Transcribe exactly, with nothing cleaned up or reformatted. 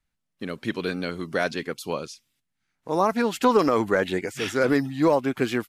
you know, people didn't know who Brad Jacobs was. Well, a lot of people still don't know who Brad Jacobs is. I mean, you all do because you're